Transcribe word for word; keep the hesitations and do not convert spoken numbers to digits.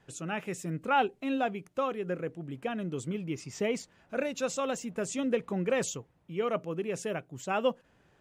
Personaje central en la victoria del republicano en dos mil dieciséis, rechazó la citación del Congreso y ahora podría ser acusado